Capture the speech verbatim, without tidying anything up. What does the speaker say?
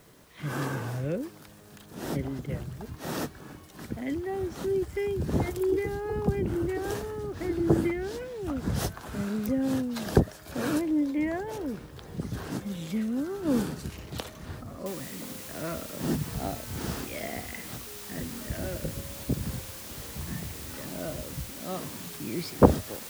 Hello. Hello. Hello, sweetie. Hello. Hello. Hello. Hello. Oh, hello. Hello. Oh, hello. Oh, yeah. Hello. Hello. Oh, beautiful.